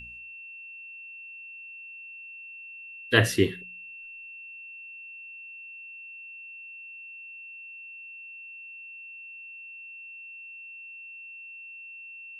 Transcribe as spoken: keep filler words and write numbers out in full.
Eh sì,